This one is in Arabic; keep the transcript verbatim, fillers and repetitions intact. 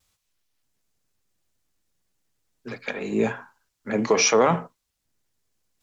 زكريا مات جوه الشجرة.